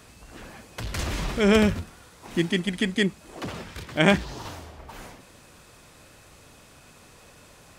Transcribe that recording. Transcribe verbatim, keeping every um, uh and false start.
เออกินกินกินกินกินอ่ะ